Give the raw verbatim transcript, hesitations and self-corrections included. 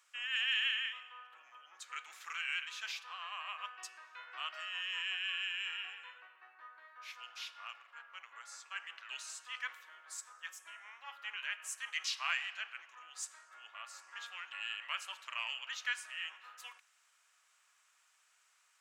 Muntre, du fröhliche Stadt, ade. Schon scharrt mein Rösslein mit lustigem Fuß, jetzt nimm noch den letzten, den scheidenden Gruß. Du hast mich wohl niemals noch traurig gesehen, so